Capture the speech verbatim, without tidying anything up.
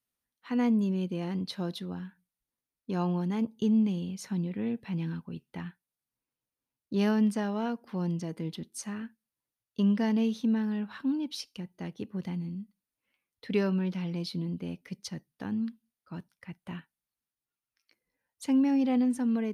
하나님에 대한 저주와 영원한 인내의 선율을 반영하고 있다. 예언자와 구원자들조차 인간의 희망을 확립시켰다기보다는 두려움을 달래주는 데 그쳤던 것 같다. 생명이라는 선물에